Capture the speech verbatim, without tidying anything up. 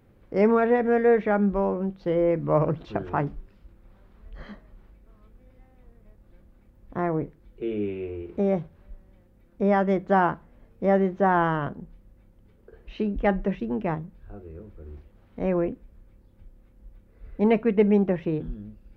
Et moi j'aime le jambon, c'est bon, ça faille. Ah oui. Et... Et, e otetaan, e otetaan sinkan tosinkaan. Ah, joo, kyllä. Eh oui. Inne kuitenkin tosi. Mm.